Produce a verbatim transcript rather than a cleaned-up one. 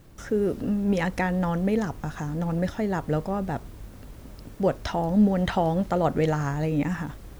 คือมีอาการนอนไม่หลับอะค่ะนอนไม่ค่อยหลับแล้วก็แบบปวดท้องมวนท้องตลอดเวลาอะไรอย่างเงี้ยค่ะ